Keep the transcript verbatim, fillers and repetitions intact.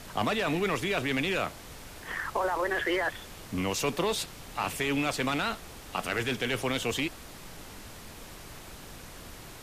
Amaya, muy buenos días, bienvenida. Hola, buenos días. Nosotros, hace una semana, a través del teléfono, eso sí,